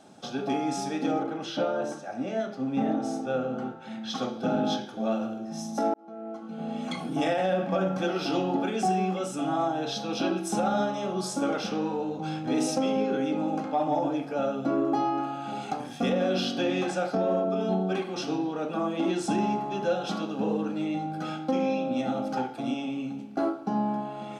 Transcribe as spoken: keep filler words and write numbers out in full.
Ты с ведерком шасть, а нету места, чтоб дальше класть. Не поддержу призыва, зная, что жильца не устрашу. Весь мир ему помойка. Вежды захлопну, прикушу родной язык. Беда, что дворник, ты не автор книг.